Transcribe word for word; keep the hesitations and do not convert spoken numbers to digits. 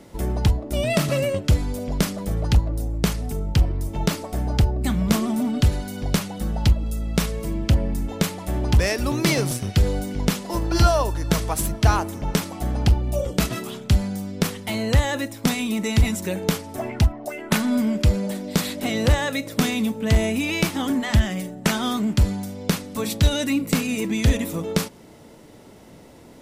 Bello Music, un blog capacitato. I love it when you dance, girl. Mm. I love it when you play all night long. Pois tudo em ti é beautiful.